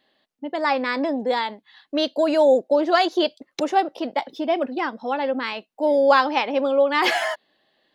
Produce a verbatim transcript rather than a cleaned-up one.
ไม่เป็นไรนะหนึ่งเดือนมีกูอยู่กูช่วยคิดกูช่วยคิดคิดได้หมดทุกอย่างเพราะว่าอะไรรู้ไหมกูวางแผนให้มึงล่วงหน้า